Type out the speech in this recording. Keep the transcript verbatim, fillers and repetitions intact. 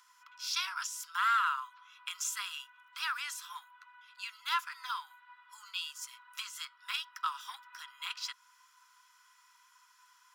Share a smile and say, there is hope. You never know who needs it. Visit Make a Hope Connection.